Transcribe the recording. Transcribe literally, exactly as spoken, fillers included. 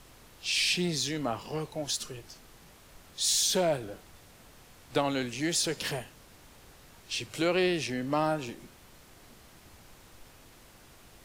Jésus m'a reconstruite, seule, dans le lieu secret. J'ai pleuré, j'ai eu mal, j'ai...